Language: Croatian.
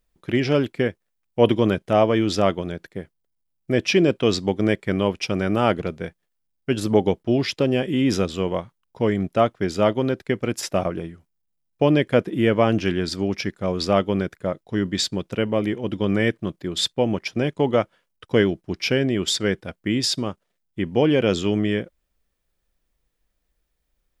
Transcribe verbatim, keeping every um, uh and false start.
križaljke, odgonetavaju zagonetke. Ne čine to zbog neke novčane nagrade, već zbog opuštanja i izazova kojim takve zagonetke predstavljaju. Ponekad i evanđelje zvuči kao zagonetka koju bismo trebali odgonetnuti uz pomoć nekoga tko je upućeniji u Sveta pisma i bolje razumije